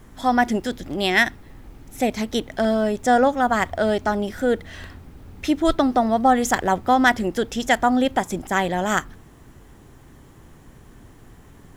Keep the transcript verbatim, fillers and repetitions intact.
พอมาถึงจุดๆเนี้ยเศรษฐกิจเอ่ยเจอโรคระบาดเอ่ยตอนนี้คือพี่พูดตรงๆว่าบริษัทเราก็มาถึงจุดที่จะต้องรีบตัดสินใจแล้วล่ะ